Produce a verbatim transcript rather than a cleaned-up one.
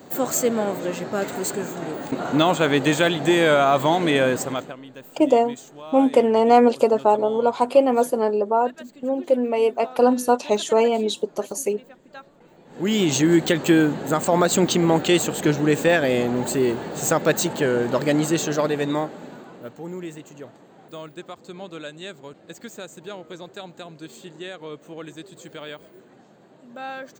forcément en vrai, j'ai pas trouvé ce que je voulais. Non, j'avais déjà l'idée euh, avant, mais euh, ça m'a permis d'affiner كده mes choix et ممكن نعمل كده فعلا، ولو حكينا مثلا لبعض ممكن ما يبقى الكلام سطحي شوية مش بالتفاصيل. Oui, j'ai eu quelques informations qui me manquaient sur ce que je voulais faire et donc c'est, c'est sympathique euh, d'organiser ce genre d'événement euh, pour nous les étudiants. Dans le département de la Nièvre, est-ce que c'est assez bien représenté en termes de filière pour les études supérieures ? Bah, je